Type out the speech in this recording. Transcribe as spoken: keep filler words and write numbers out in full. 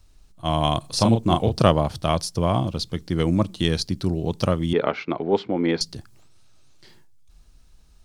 A samotná otrava vtáctva, respektíve úmrtie z titulu otravy, je až na ôsmom mieste.